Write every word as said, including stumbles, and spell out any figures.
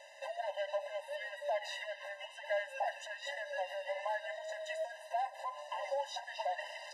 Naprawdę po prostu jest tak świetny, muzyka jest tak prześwietna, że normalnie muszę cisnąć start, a musi być tak.